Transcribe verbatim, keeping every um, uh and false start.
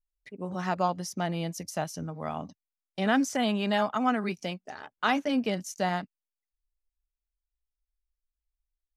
people who have all this money and success in the world. And I'm saying, you know, I want to rethink that. I think it's that